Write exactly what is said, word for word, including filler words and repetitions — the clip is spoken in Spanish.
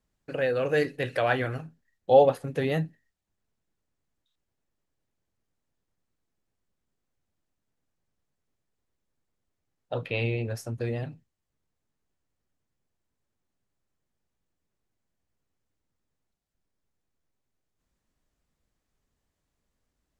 alrededor del del caballo, ¿no? Oh, bastante bien. Ok, bastante bien.